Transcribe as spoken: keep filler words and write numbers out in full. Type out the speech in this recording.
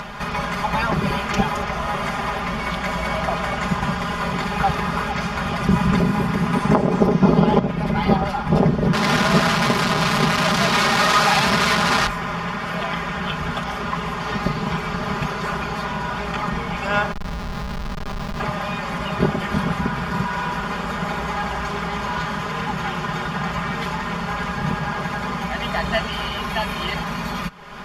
Tadi